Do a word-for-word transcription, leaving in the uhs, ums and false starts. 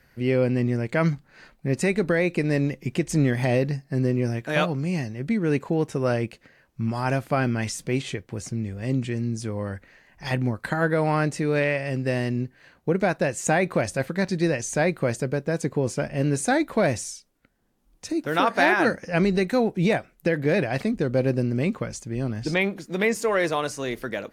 view, and then you're like, I'm going to take a break, and then it gets in your head, and then you're like, yep. oh man, it'd be really cool to like modify my spaceship with some new engines or add more cargo onto it. And then what about that side quest? I forgot to do that side quest. I bet that's a cool side. And the side quests take they're forever. Not bad. I mean, they go, yeah, they're good. I think they're better than the main quest, to be honest. The main the main story is honestly forgettable.